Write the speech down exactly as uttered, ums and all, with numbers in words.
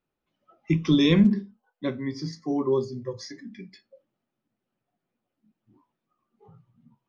He claimed that Missus Ford was intoxicated.